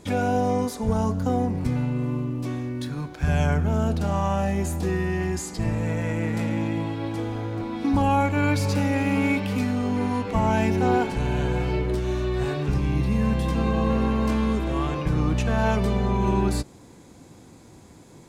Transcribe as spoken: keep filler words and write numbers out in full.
Angels welcome you to paradise this day. Martyrs take you by the hand and lead you to the New Jerusalem.